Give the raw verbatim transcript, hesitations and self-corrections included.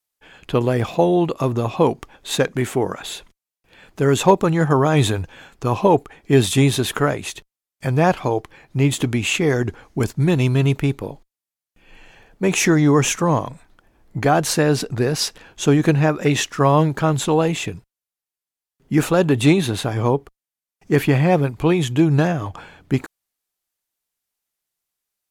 to lay hold of the hope set before us. There is hope on your horizon. The hope is Jesus Christ, and that hope needs to be shared with many, many people. Make sure you are strong. God says this so you can have a strong consolation. You fled to Jesus, I hope. If you haven't, please do now, because